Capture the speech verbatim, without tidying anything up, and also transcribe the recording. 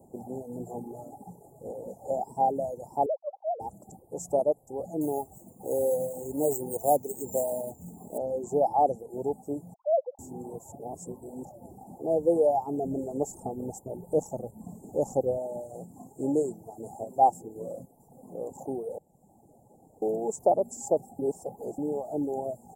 منهم حالة حالة اشترط وأنه ينجم يغادر إذا جاء عرض أوروبي في فرنسي. هذا عندنا من نسخة من نسخة آخر آخر إيميل يعني بعثوا أخوه واشترط الشرط الثاني وأنه